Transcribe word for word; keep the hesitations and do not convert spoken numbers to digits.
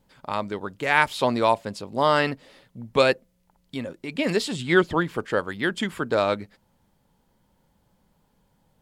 Um, there were gaffes on the offensive line. But, you know, again, this is year three for Trevor, year two for Doug.